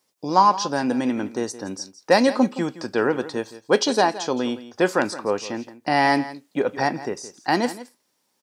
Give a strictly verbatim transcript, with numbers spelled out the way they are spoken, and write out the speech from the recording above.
larger than the minimum distance. Then you compute the derivative, which is actually the difference quotient, and you append this. And if